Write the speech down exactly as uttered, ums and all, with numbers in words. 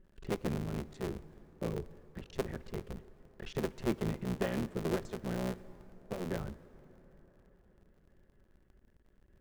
taken the money too. Oh, I should have taken it. I should have taken it, and then for the rest of my life, oh God,